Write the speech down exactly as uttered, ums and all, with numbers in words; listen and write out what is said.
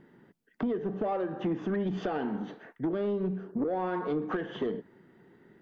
He is the father to three sons, Dwayne, Juan, and Christian.